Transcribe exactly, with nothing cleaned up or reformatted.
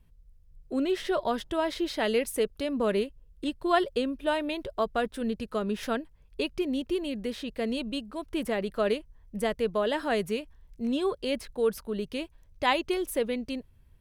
ঊনিশশো অষ্টআশি সালের সেপ্টেম্বরে ইক্যুয়াল এমপ্লয়মেন্ট অপরচুনিটি কমিশন একটি নীতি নির্দেশিকা নিয়ে বিজ্ঞপ্তি জারি করে, যাতে বলা হয় যে নিউ এজ কোর্সগুলিকে টাইটেল সেভেন্টিন